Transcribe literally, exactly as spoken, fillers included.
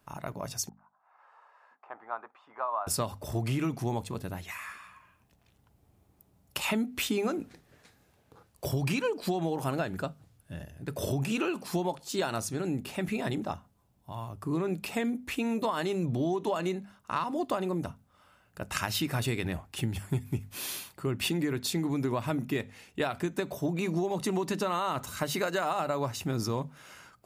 라고 하셨습니다. 캠핑하는데 비가 와서 고기를 구워 먹지 못하다. 야, 캠핑은 고기를 구워 먹으러 가는 거 아닙니까? 예. 근데 고기를 구워 먹지 않았으면 캠핑이 아닙니다. 아, 그거는 캠핑도 아닌 뭐도 아닌 아무것도 아닌 겁니다. 그러니까 다시 가셔야겠네요. 김영현님. 그걸 핑계로 친구분들과 함께 야, 그때 고기 구워 먹질 못했잖아. 다시 가자. 라고 하시면서